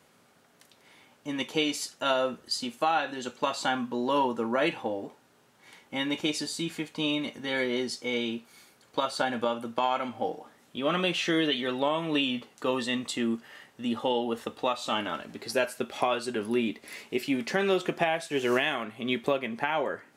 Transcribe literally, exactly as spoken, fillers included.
In the case of C five, there's a plus sign below the right hole. And in the case of C fifteen, there is a plus sign above the bottom hole. You want to make sure that your long lead goes into the hole with the plus sign on it, because that's the positive lead. If you turn those capacitors around and you plug in power,